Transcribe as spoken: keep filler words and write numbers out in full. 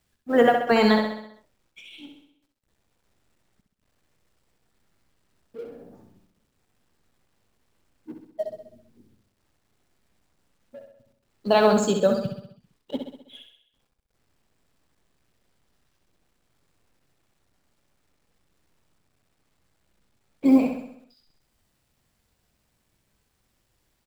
Vale la pena. Dragoncito.